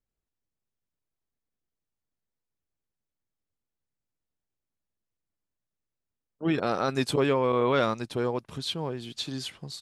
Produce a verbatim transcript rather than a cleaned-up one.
Oui, un, un nettoyeur, euh, ouais, un nettoyeur haute pression, ouais, ils utilisent, je pense.